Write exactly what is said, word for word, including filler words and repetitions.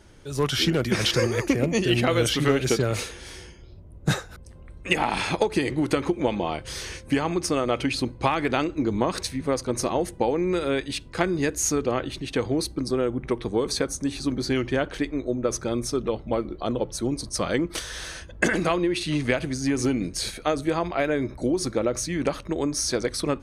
sollte China die Einstellung erklären. Ich denn, habe es China befürchtet. Ist ja Ja, okay, gut, dann gucken wir mal. Wir haben uns dann natürlich so ein paar Gedanken gemacht, wie wir das Ganze aufbauen. Ich kann jetzt, da ich nicht der Host bin, sondern der gute Doktor Wolfsherz, nicht so ein bisschen hin und her klicken, um das Ganze doch mal andere Optionen zu zeigen. Darum nehme ich die Werte, wie sie hier sind. Also wir haben eine große Galaxie. Wir dachten uns, ja, sechshundert